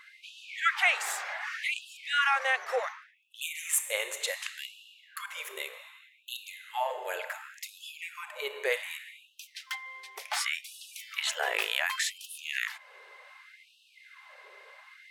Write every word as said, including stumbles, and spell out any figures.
Your case. He's not on that court. Ladies and gentlemen, good evening. You're all welcome to Hollywood in Berlin. See, it's like reaction.